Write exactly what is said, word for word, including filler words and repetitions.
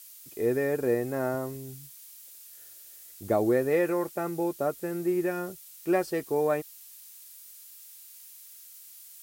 ederrena. Gau eder hortan botatzen dira klaseko hain